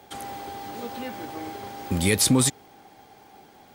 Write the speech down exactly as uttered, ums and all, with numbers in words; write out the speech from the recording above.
Und jetzt muss ich